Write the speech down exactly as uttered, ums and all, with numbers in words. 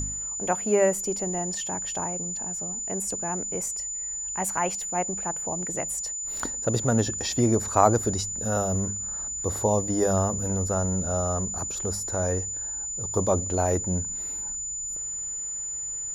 Und auch hier ist die Tendenz stark steigend. Also Instagram ist als Reichweitenplattform gesetzt. Jetzt habe ich mal eine schwierige Frage für dich, ähm, bevor wir in unseren ähm, Abschlussteil rübergleiten.